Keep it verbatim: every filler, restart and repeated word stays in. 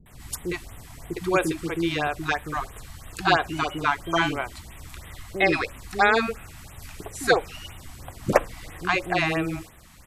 It, it wasn't for the uh, black rat. Uh, not black, brown rat. Anyway, um, so, I, um,